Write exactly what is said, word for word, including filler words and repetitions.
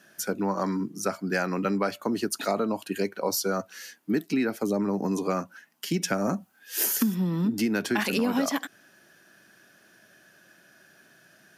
halt nur am Sachen lernen. Und dann war ich, komme ich jetzt gerade noch direkt aus der Mitgliederversammlung unserer Kita, mhm. die natürlich... Ach, ihr heute...